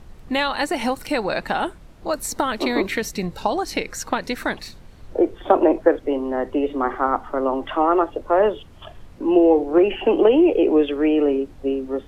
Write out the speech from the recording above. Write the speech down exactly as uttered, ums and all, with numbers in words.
Now, as a healthcare worker, what sparked mm-hmm. your interest in politics? Quite different. It's something that's been uh, dear to my heart for a long time, I suppose. More recently, it was really the